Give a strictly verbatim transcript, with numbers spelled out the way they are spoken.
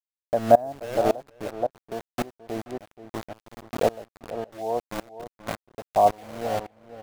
A man elected to the following year.